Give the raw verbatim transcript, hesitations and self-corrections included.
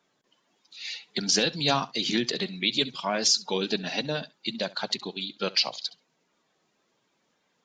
Im selben Jahr erhielt er den Medienpreis Goldene Henne in der Kategorie Wirtschaft.